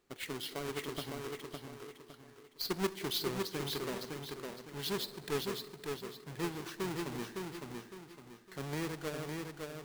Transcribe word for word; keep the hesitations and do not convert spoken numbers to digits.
but shows five to the hundred. Submit yourselves then to God. Resist the desert, and He will flee from you. Come near to God.